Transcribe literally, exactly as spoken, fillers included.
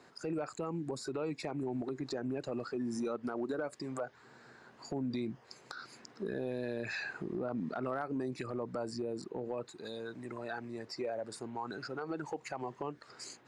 خیلی وقتا هم با صدای کمی اون موقعی که جمعیت حالا خیلی زیاد نبوده رفتیم و خوندیم و علیرغم اینکه حالا بعضی از اوقات نیروهای امنیتی عربستان مانع شدن، ولی خب کماکان